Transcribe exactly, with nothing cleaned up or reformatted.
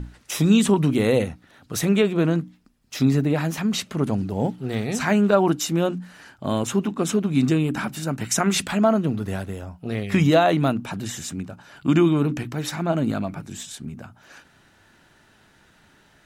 중위소득에 뭐 생계급여는 중위소득의 한 삼십 퍼센트 정도 네. 사 인 가구로 치면 어, 소득과 소득 인정이 다 합쳐서 한 백삼십팔만 원 정도 돼야 돼요. 네. 그 이하만 받을 수 있습니다. 의료급여는 백팔십사만 원 이하만 받을 수 있습니다.